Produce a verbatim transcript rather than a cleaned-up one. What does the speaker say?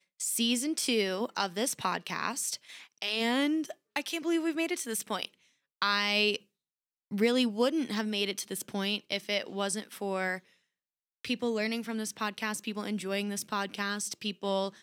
season two of this podcast, and I can't believe we've made it to this point. I really wouldn't have made it to this point if it wasn't for people learning from this podcast, people enjoying this podcast, people